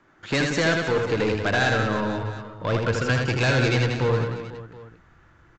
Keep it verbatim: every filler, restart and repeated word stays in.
urgencia porque le dispararon o, o hay personas que claro que vienen por